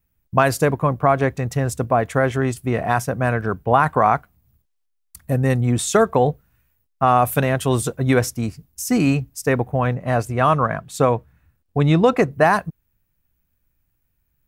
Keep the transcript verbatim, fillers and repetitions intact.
Midas Stablecoin Project intends to buy treasuries via asset manager BlackRock and then use Circle uh, Financial's U S D C stablecoin as the on-ramp. So when you look at that